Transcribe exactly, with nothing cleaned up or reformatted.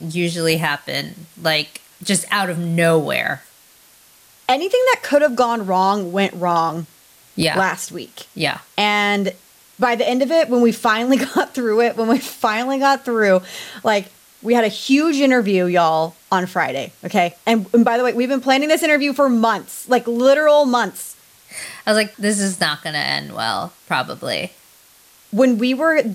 usually happen, like just out of nowhere. Anything that could have gone wrong went wrong yeah. last week. Yeah. And by the end of it, when we finally got through it, when we finally got through, like, we had a huge interview, y'all, on Friday, okay? And, and by the way, we've been planning this interview for months, like literal months. I was like, this is not going to end well, probably. When we were